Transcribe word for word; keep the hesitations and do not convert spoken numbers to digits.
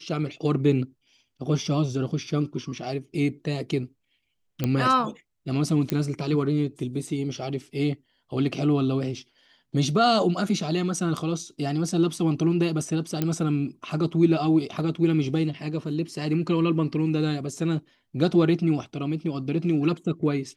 اعمل حوار بينا، اخش اهزر، اخش انكش مش عارف ايه بتاع كده. لما اه لما مثلا وانت نازل تعالي وريني تلبسي ايه مش عارف ايه، اقول لك حلو ولا وحش. مش بقى اقوم قافش عليها مثلا خلاص، يعني مثلا لابسه بنطلون ضيق بس لابسه عليه مثلا حاجه طويله قوي، حاجه طويله مش باينه حاجه، فاللبس عادي ممكن اقول لها البنطلون ده ضيق، بس انا جت وريتني واحترمتني وقدرتني ولابسه كويس،